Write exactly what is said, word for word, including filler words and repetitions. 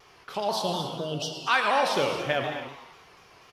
Call some friends. I also have